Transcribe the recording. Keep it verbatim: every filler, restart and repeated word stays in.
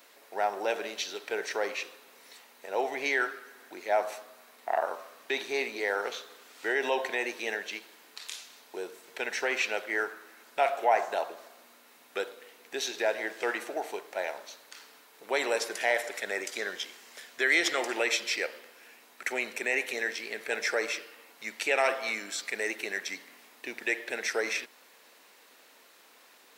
around eleven inches of penetration. And over here we have our big heady arrows, very low kinetic energy, with penetration up here not quite double, but this is down here at thirty-four foot-pounds, way less than half the kinetic energy. There is no relationship between kinetic energy and penetration. You cannot use kinetic energy to predict penetration.